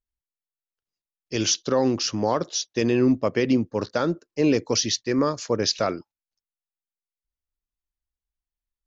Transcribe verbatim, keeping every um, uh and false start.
Els troncs morts tenen un paper important en l'ecosistema forestal.